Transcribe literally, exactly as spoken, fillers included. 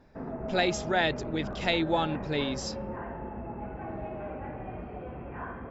Place red with K one, please.